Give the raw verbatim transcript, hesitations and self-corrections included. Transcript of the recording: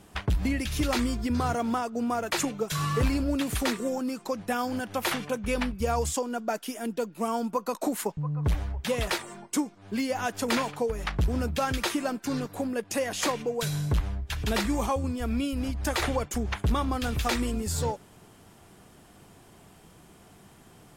Dili kila miji mara magu mara chuga. Elimu ni ufunguo, niko down natafuta game jao, so na baki underground baka kufa. Yeah, tu lia acha unoko we. Unadhani kila mtu nakumletea shobo we. Najua hauniamini itakuwa tu mama nanithamini, so